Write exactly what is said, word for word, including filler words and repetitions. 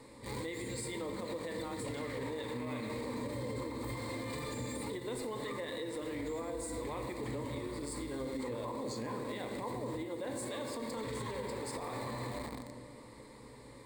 maybe just, you know, a couple head knocks and that would have been it. But yeah, that's one thing that is underutilized. A lot of people don't use is, you know, the uh, pummels. Yeah, yeah, pummel. You know, that's that's sometimes it's a different type of style.